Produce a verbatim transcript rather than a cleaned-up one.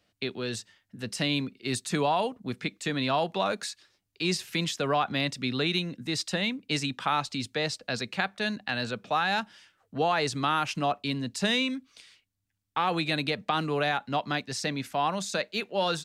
It was the team is too old. We've picked too many old blokes. Is Finch the right man to be leading this team? Is he past his best as a captain and as a player? Why is Marsh not in the team? Are we going to get bundled out, not make the semi-finals? So it was